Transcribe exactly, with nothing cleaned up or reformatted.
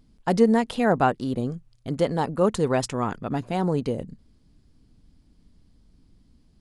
I did not care about eating and did not go to the restaurant, but my family did.